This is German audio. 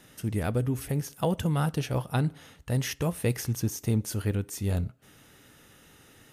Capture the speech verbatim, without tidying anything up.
zu dir, aber du fängst automatisch auch an, dein Stoffwechselsystem zu reduzieren.